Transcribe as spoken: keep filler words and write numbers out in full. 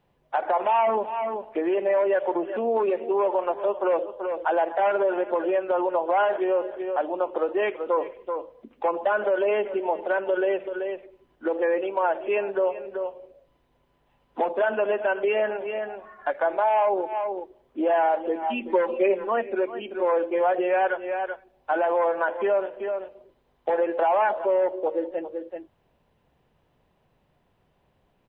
A Camau, que viene hoy a Curuzú y estuvo con nosotros a la tarde recorriendo algunos barrios, algunos proyectos, contándoles y mostrándoles lo que venimos haciendo, mostrándole también a Camau y a su equipo, que es nuestro equipo, el que va a llegar a la gobernación, por el trabajo, por el sentido